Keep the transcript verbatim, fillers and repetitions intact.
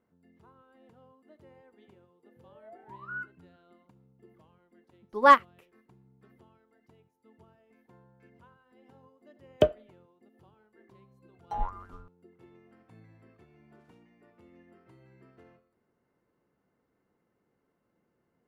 Black.